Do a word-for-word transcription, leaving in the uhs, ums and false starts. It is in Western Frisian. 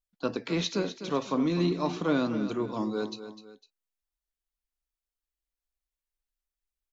dat de kiste troch famylje of freonen drûgen wurdt.